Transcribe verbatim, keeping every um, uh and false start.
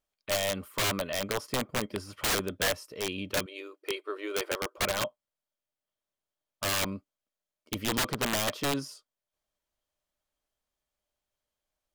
And from an angle standpoint, this is probably the best A E W pay-per-view they've ever put out. Um, if you look at the matches,